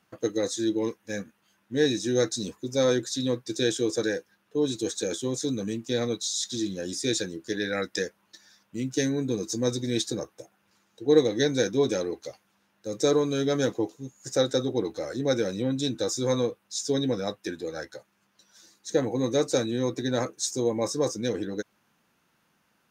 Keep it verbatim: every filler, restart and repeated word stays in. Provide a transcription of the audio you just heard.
はっぴゃくはちじゅうごねん、めいじじゅうはちに福沢諭吉によって提唱され、当時としては少数の民権派の知識人や為政者に受け入れられて、民権運動のつまずきの石となった。ところが現在どうであろうか。脱ア論の歪みは克服されたどころか、今では日本人多数派の思想にまでなっているではないか。しかもこの脱ア入用的な思想はますます根を広げ、